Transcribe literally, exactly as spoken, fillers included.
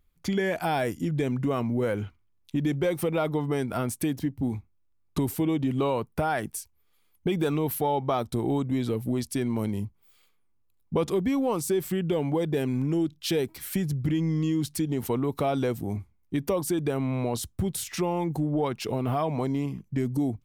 clear eye if dem do am well. E dey beg federal government and state people to follow the law tight, make dem no fall back to old ways of wasting money. But Obi wan say freedom wey dem no check fit bring new stealing for local level. E tok say dem must put strong watch on how money dey go